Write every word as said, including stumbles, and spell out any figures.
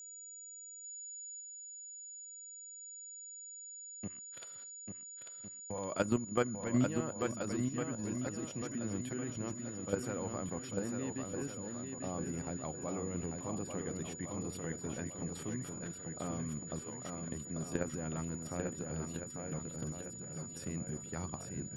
Boah, also bei, bei mir, also bei, also ich liebe diese taktischen Spiele natürlich, ne, weil es halt auch einfach schnelllebig ist, ähm, wie halt auch Valorant und Counter-Strike, also ich spiele Counter-Strike seit eins Punkt fünf, ähm, also echt eine sehr, sehr lange Zeit, also ich glaube, zehn, elf Jahre alt.